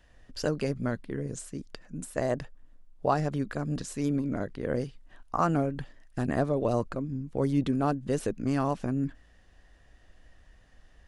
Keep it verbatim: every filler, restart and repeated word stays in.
So gave Mercury a seat, and said, "Why have you come to see me, Mercury? Honored and ever welcome, for you do not visit me often."